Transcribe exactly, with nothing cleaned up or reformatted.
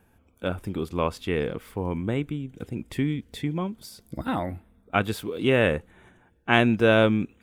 uh, I think it was last year, for maybe, I think, two two months. Wow. I just, yeah. And um,